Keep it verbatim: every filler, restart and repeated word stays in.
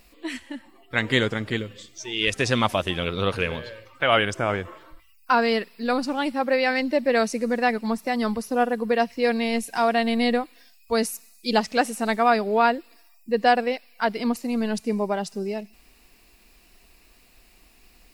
Tranquilo, tranquilo. Sí, este es el más fácil, lo que nosotros creemos. Este va bien, este va bien. A ver, lo hemos organizado previamente, pero sí que es verdad que como este año han puesto las recuperaciones ahora en enero, pues y las clases han acabado igual de tarde, hemos tenido menos tiempo para estudiar.